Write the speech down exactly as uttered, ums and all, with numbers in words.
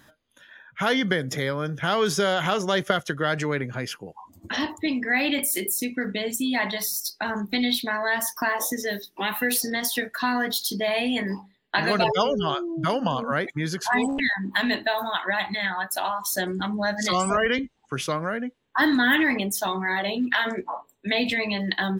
How you been, Taylin? How's uh, how's life after graduating high school? I've been great. It's it's super busy. I just um, finished my last classes of my first semester of college today, and I go to Belmont, Belmont, right? Music school. I am. I'm at Belmont right now. It's awesome. I'm loving it. Songwriting for songwriting. I'm minoring in songwriting. I'm majoring in um,